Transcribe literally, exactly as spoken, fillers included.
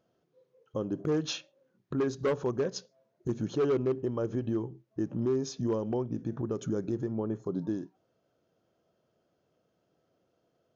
on the page. Please don't forget, if you hear your name in my video, it means you are among the people that we are giving money for the day.